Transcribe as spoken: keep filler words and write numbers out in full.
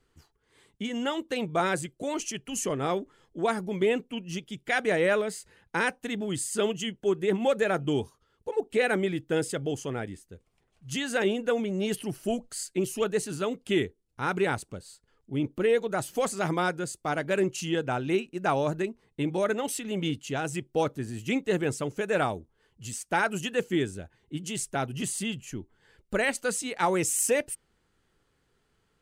E não tem base constitucional o argumento de que cabe a elas a atribuição de poder moderador, como quer a militância bolsonarista. Diz ainda o ministro Fux em sua decisão que, abre aspas, o emprego das Forças Armadas para a garantia da lei e da ordem, embora não se limite às hipóteses de intervenção federal, de estados de defesa e de estado de sítio, presta-se ao excep...